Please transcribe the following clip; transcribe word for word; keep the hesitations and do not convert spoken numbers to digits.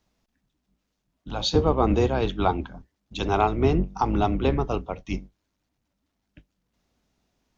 La seva bandera és blanca, generalment amb l'emblema del partit.